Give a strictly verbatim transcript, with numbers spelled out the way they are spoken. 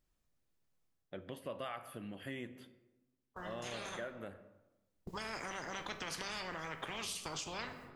البوصلة ضاعت في المحيط. اه جدع. ما انا انا كنت بسمعها وانا على كروز في اسوان.